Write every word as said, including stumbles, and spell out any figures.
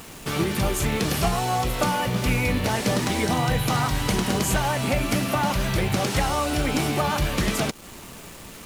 回頭是方發現大學已開花，拳頭殺氣軟化，眉頭有了牽掛。